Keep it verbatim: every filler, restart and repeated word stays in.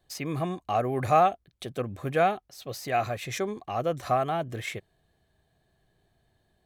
सिंहम् आरूढा चतुर्भुजा स्वस्याः शिशुम् आदधाना दृश्यते।